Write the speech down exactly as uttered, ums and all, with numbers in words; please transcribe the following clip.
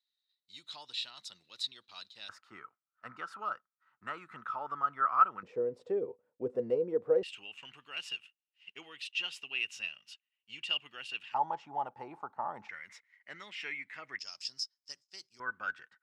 You call the shots on what's in your podcast queue. And guess what? Now you can call them on your auto insurance too, with the Name Your Price tool from Progressive. It works just the way it sounds. You tell Progressive how much you want to pay for car insurance, and they'll show you coverage options that fit your budget.